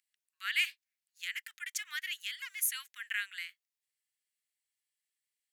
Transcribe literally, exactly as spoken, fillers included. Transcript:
பலே, எனக்கு பிடிச்ச மாதிரி எல்லாமே சர்வ் பண்றாங்களே.